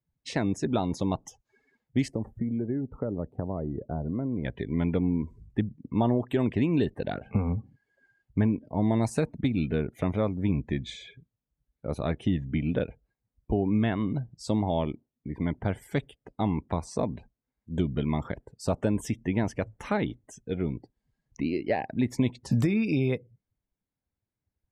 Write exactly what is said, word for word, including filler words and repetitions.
känns ibland som att visst, de fyller ut själva kavajärmen ner till, men de, det, man åker omkring lite där. Mm. Men om man har sett bilder, framförallt vintage, alltså arkivbilder, på män som har liksom en perfekt anpassad dubbelmanschett, så att den sitter ganska tight runt. Det är jävligt snyggt. Det är